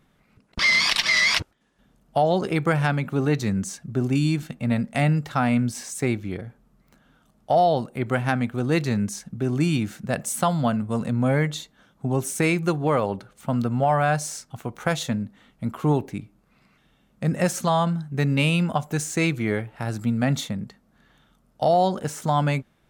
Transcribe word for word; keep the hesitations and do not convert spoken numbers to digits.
All Abrahamic religions believe in an end times Savior. All Abrahamic religions believe that someone will emerge who will save the world from the morass of oppression and cruelty. In Islam, the name of this Savior has been mentioned. All Islamic